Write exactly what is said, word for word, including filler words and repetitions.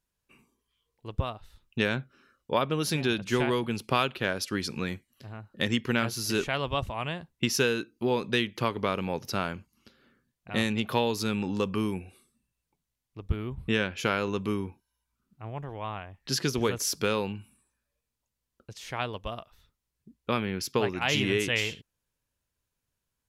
LaBeouf. Yeah. Well, I've been listening yeah, to Joe Shia- Rogan's podcast recently, uh-huh. and he pronounces Is it... Shia LaBeouf on it? He said... Well, they talk about him all the time. Oh. And he calls him LaBoo. LaBoo? Yeah, Shia LaBeouf. I wonder why. Just because the way it's spelled. It's Shia LaBeouf. Oh, I mean, it was spelled like, with a G H. I even say...